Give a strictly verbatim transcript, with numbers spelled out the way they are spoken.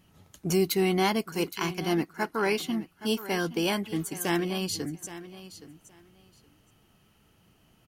Due to inadequate academic preparation, he failed the entrance examinations.